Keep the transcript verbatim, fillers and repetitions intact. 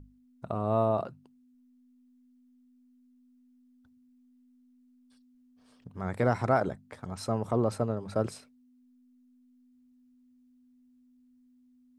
اه، ما انا كده هحرق لك، انا اصلا مخلص انا المسلسل.